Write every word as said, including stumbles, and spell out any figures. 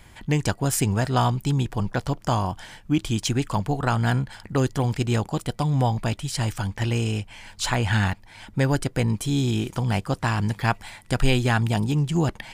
เนื่องจากว่าสิ่งแวดล้อมที่มีผลกระทบต่อวิถีชีวิตของพวกเรานั้นโดยตรงทีเดียวก็จะต้องมองไปที่ชายฝั่งทะเลชายหาดไม่ว่าจะเป็นที่ตรงไหนก็ตามนะครับจะพยายามอย่างยิ่งยวด